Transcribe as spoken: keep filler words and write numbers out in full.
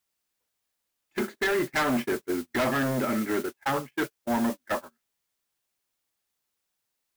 Tewksbury Township is governed under the Township form of government.